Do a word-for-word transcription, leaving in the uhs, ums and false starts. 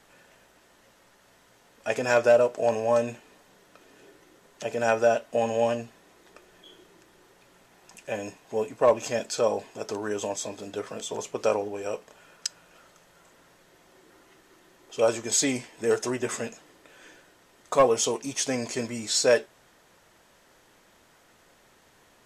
I can have that up on one. I can have that on one. And, well, you probably can't tell that the rear is on something different. So let's put that all the way up. So as you can see, there are three different colors. So each thing can be set